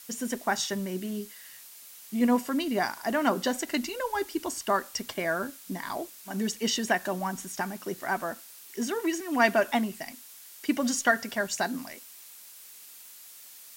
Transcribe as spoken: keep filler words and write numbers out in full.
this is a question maybe, you know, for media. I don't know. Jessica, do you know why people start to care now when there's issues that go on systemically forever? Is there a reason why about anything people just start to care suddenly?